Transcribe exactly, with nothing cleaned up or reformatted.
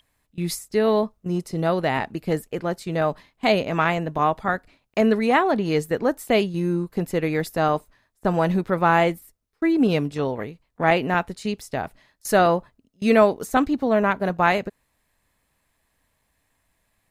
you still need to know that because it lets you know, hey, am I in the ballpark? And the reality is that let's say you consider yourself someone who provides premium jewelry, right? Not the cheap stuff. So, you know, some people are not going to buy it